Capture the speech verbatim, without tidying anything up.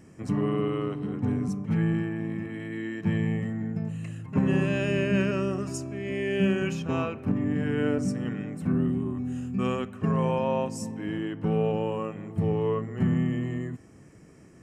His word is pleading, nail spear shall pierce him through, the cross be borne for me.